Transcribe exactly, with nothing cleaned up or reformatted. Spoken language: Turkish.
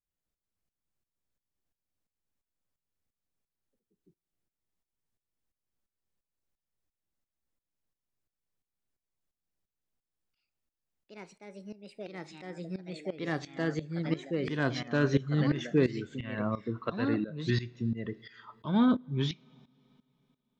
Birazcık daha zihnini meşgul birazcık daha zihnini meşgul birazcık daha zihnini meşgul birazcık daha zihnini meşgul ediyorsun yani anladığım kadarıyla müzik dinleyerek. Ama müzik